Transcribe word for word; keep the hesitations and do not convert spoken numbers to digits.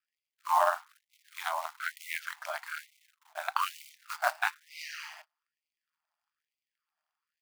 or you know, using like a an